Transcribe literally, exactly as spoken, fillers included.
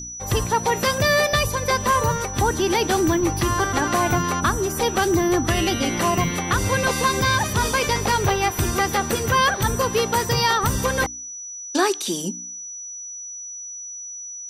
सिख्लाफोरजोंनो नायसनजाथारा बदिलाय दंमोन थिखुला बारा आंनि सेबांनो बोलो गैथारा आंखौ नुफ्लांना सानबायदों जाम्बाया सिख्ला जाफिनबा हामगौ बिबाजैया आंखौ Likey